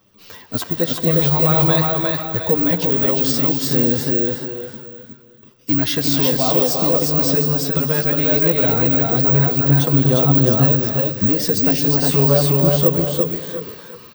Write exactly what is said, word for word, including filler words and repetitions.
A skutečně my ho máme jako meč vybrousit i naše slova, vlastně, aby jsme se v prvé řadě jimi bránili, to znamená i to, co my děláme zde, my se snažíme slovem působit.